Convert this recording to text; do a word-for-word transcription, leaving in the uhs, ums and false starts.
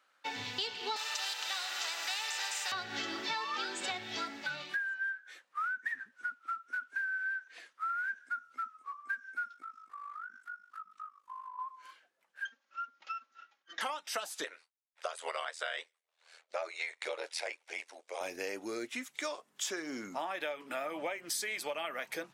It won't take long when there's a song to help you set the pace. Can't trust him. That's what I say. No, you've got to take people by their word. You've got to. I don't know. Wait and see's what I reckon.